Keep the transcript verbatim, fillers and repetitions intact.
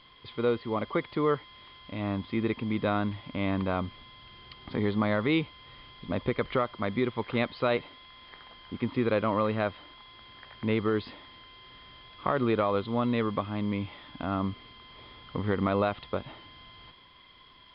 is for those who want a quick tour and see that it can be done. And um, so here's my R V, here's my pickup truck, my beautiful campsite. You can see that I don't really have neighbors hardly at all. There's one neighbor behind me um, over here to my left, but